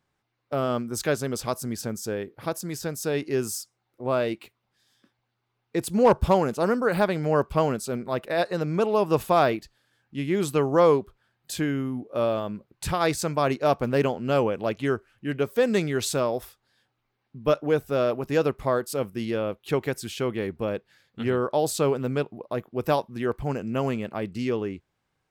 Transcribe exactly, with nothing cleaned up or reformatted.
Um, this guy's name is Hatsumi Sensei. Hatsumi Sensei is like, it's more opponents. I remember it having more opponents, and like at, in the middle of the fight, you use the rope to um, tie somebody up, and they don't know it. Like you're you're defending yourself, but with uh, with the other parts of the uh, Kyoketsu Shoge, but mm-hmm. you're also in the middle, like without your opponent knowing it, ideally.